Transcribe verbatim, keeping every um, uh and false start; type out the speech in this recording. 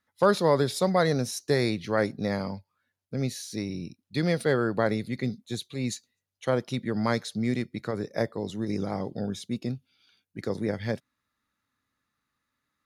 First of all, there's somebody on the stage right now. Let me see. Do me a favor, everybody. If you can just please try to keep your mics muted because it echoes really loud when we're speaking because we have had